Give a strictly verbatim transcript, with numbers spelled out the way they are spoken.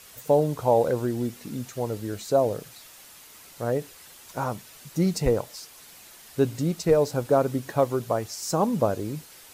phone call every week to each one of your sellers, right? Um, details. The details have got to be covered by somebody